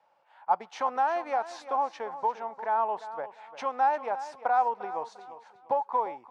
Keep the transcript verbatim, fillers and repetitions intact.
Aby čo najviac z toho, čo je v Božom kráľovstve, čo najviac spravodlivosti, pokoji,